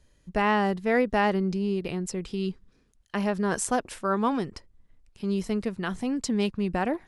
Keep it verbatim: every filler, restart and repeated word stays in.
"Bad, very bad indeed," answered he. "I have not slept for a moment. Can you think of nothing to make me better?"